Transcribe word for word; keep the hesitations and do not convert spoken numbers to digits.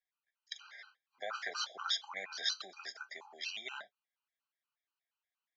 Va fer el curs més d'estudis de teologia.